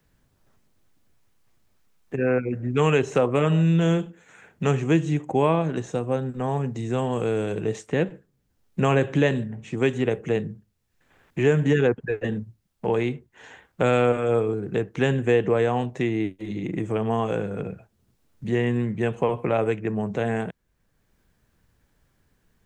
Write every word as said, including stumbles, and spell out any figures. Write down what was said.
Euh, disons les savanes. Non, je veux dire quoi? Les savanes, non. Disons euh, les steppes. Non, les plaines. Je veux dire les plaines. J'aime bien les plaines. Oui. Euh, les plaines verdoyantes et, et vraiment euh, bien, bien propres là, avec des montagnes